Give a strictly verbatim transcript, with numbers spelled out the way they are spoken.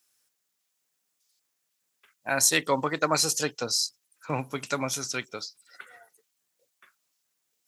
Ah, sí, como un poquito más estrictos, como un poquito más estrictos.